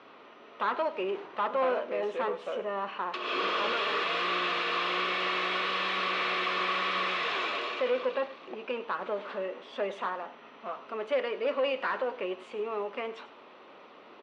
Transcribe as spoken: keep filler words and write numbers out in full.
打到给打到脸上去了哈。即係你覺得已經打到佢碎晒啦。哦。咁啊，即係你你可以打多幾次，因為我驚